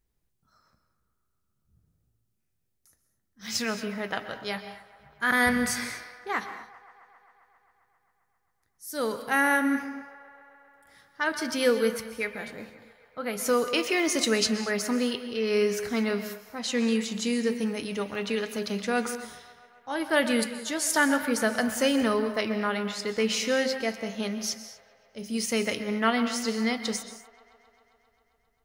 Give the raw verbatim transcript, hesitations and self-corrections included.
I don't know if you heard that, but yeah. And yeah. So, um, how to deal with peer pressure. Okay, so if you're in a situation where somebody is kind of pressuring you to do the thing that you don't want to do, let's say take drugs, all you've got to do is just stand up for yourself and say no, that you're not interested. They should get the hint. If you say that you're not interested in it, just